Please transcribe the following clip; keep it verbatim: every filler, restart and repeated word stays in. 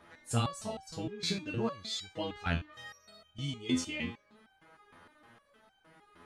杂草丛生的乱石荒滩。一年前，